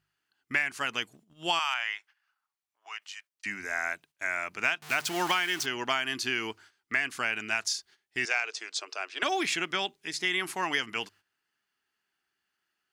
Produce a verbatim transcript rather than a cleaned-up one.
Manfred, like, why would you do that? Uh, but that that's what we're buying into. We're buying into Manfred, and that's his attitude sometimes. You know what we should have built a stadium for, and we haven't built